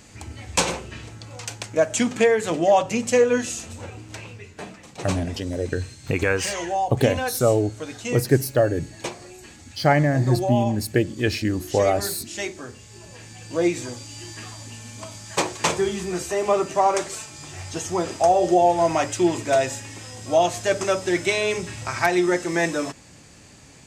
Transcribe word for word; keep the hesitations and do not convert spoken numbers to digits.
We got two pairs of wall detailers. Our managing editor. Hey guys. Okay, so let's get started. China has been this big issue for shaver, us. Shaper, razor. Still using the same other products. Just went all wall on my tools, guys. Wall stepping up their game. I highly recommend them.